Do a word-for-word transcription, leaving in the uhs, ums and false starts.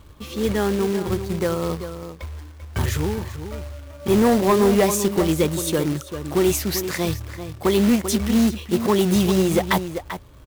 Fier d'un nombre qui dort. Un jour, les nombres en ont eu assez qu'on les additionne, qu'on les soustrait, qu'on les multiplie et qu'on les divise à